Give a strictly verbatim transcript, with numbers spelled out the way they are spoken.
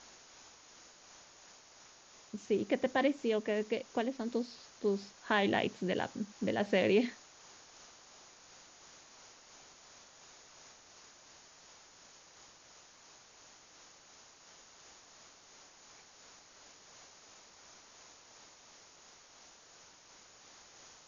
Sí, ¿qué te pareció? ¿Qué, qué- cuáles son tus, tus highlights de la, de la serie?